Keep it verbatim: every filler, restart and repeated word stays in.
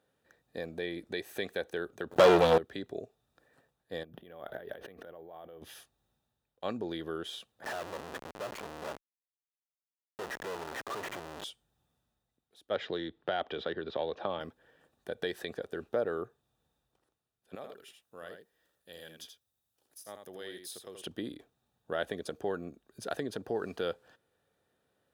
and they, they think that they're they're better than other people. And, you know, I, I think that a lot of unbelievers have a misconception that churchgoers, Christians, especially Baptists, I hear this all the time, that they think that they're better than others, right? And it's not the way it's supposed to be, right? I think it's important. It's, I think it's important to